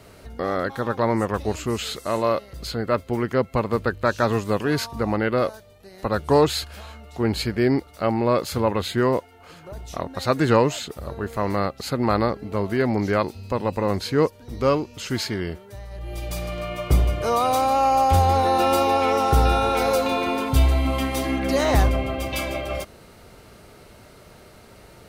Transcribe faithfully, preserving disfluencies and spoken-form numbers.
eh, que reclama més recursos a la sanitat pública per detectar casos de risc de manera precoç, coincidint amb la celebració el passat dijous, avui fa una setmana, del Dia Mundial per la Prevenció del Suïcidi.